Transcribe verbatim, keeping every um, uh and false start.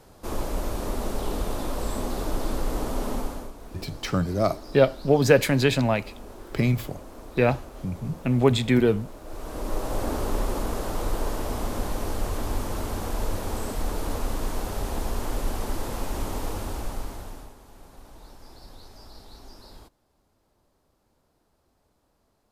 To turn it up. Yeah. What was that transition like? Painful. Yeah. Mm-hmm. And what'd you do to?